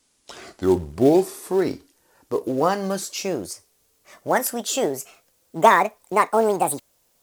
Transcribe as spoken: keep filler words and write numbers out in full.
They're both free. But one must choose. Once we choose, God, not only does he